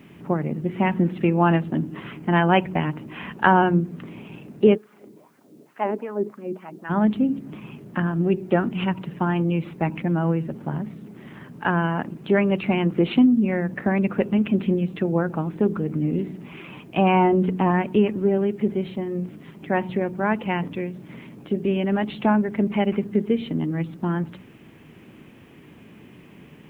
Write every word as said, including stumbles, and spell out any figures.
supported. This happens to be one of them, and I like that. Um, it's fabulous new technology. Um, we don't have to find new spectrum, always a plus. Uh, during the transition, your current equipment continues to work, also good news. And uh, it really positions terrestrial broadcasters to be in a much stronger competitive position in response